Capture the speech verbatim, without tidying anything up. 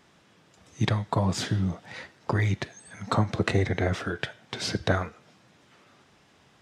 You don't go through great and complicated effort to sit down.